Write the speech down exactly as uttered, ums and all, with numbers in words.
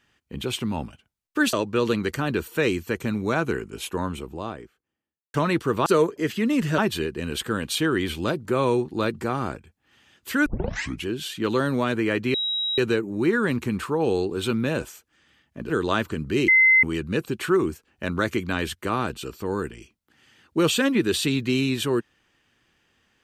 in just a moment. First, building the kind of faith that can weather the storms of life. Tony provides. So if you need help it in his current series, Let Go, Let God. Through the you'll learn why the idea that we're in control is a myth, and that our life can be. We admit the truth and recognize God's authority. We'll send you the C Ds or